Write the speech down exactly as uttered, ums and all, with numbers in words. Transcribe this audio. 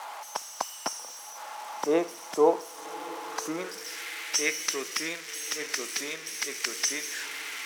एक दो तीन, एक दो तीन, एक दो तीन, एक दो तीन।